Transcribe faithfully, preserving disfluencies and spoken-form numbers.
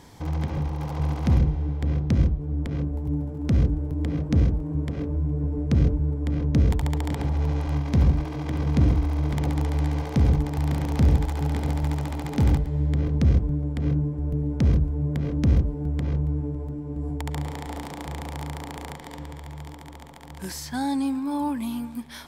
The sunny morning